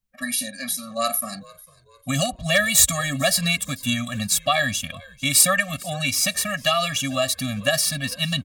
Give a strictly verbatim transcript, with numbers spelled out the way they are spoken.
Appreciate it. It was a lot of fun. We hope Larry's story resonates with you and inspires you. He started with only six hundred dollars U S to invest in his inventory